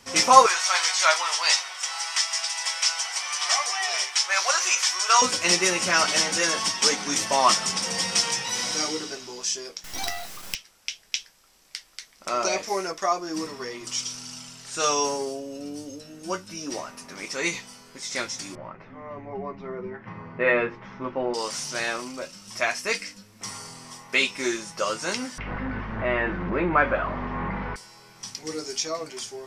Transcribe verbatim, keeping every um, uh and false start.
He probably was trying to make sure I wouldn't win. Man, what if he threw those and it didn't count and it didn't like respawn? That would have been bullshit. At that point, I probably would have raged. So, what do you want, Dimitri? Which challenge do you want? Um, what ones are there? There's Triple Slam-tastic, Baker's Dozen, and Ring My Bell. What are the challenges for?